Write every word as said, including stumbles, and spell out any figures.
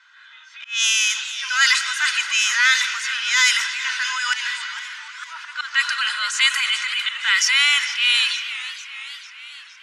Eh, todas las cosas que te dan, las posibilidades, las becas están muy buenas. ¿Cómo fue el contacto con los docentes en este primer taller? ¿Qué